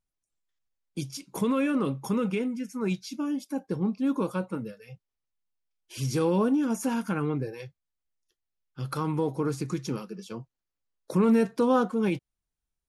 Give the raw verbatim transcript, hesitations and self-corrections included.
一、この世の、この現実の一番下って本当によく分かったんだよね。非常に浅はかなもんだよね。赤ん坊を殺して食っちまうわけでしょ。このネットワークが